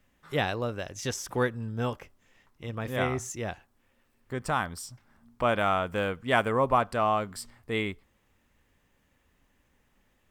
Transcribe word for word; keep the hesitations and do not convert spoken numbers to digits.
Yeah, I love that. It's just squirting milk in my yeah. face. Yeah. Good times. But uh, the yeah, the robot dogs, they